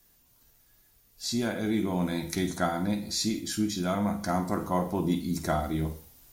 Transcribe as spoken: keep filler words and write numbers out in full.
Sia Erigone che il cane si suicidarono accanto al corpo di Icario.